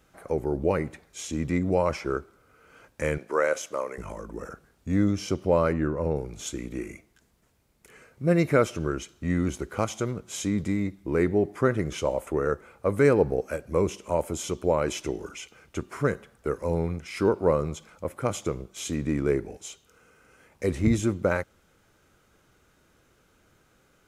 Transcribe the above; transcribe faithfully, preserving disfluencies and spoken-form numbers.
over white C D washer and brass mounting hardware. You supply your own C D. Many customers use the custom C D label printing software available at most office supply stores to print their own short runs of custom C D labels. Adhesive back